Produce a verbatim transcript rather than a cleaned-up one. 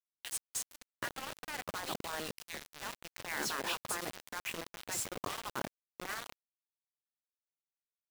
I don't know why you care. Don't you care about how climate disruption affects all of us.